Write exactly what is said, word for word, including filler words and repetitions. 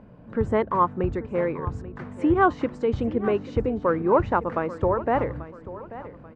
percent off major carriers. See how ShipStation can make shipping for your Shopify store better.